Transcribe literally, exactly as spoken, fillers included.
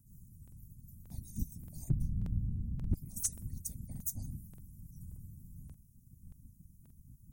Anything back, nothing we take back time.